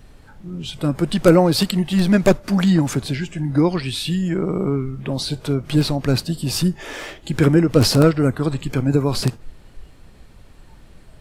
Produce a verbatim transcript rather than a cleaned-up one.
C'est un petit palan ici qui n'utilise même pas de poulie en fait, c'est juste une gorge ici, euh, dans cette pièce en plastique ici, qui permet le passage de la corde et qui permet d'avoir ces